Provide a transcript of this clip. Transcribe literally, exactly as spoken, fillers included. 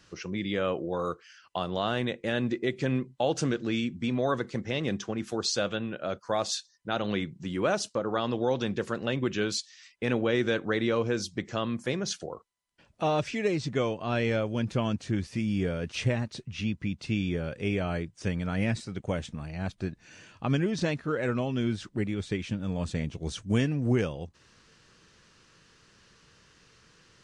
social media or online. And it can ultimately be more of a companion twenty-four seven across not only the U S, but around the world in different languages in a way that radio has become famous for. Uh, a few days ago, I uh, went on to the uh, Chat G P T uh, A I thing, and I asked it the question. I asked it, I'm a news anchor at an all-news radio station in Los Angeles. When will